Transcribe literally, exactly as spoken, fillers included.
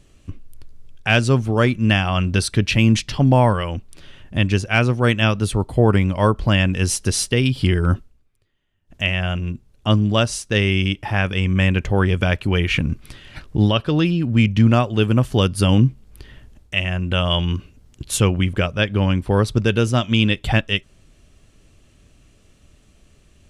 as of right now, and this could change tomorrow, and just as of right now at this recording, our plan is to stay here, and unless they have a mandatory evacuation. Luckily, we do not live in a flood zone, and um, so we've got that going for us, but that does not mean it can't... It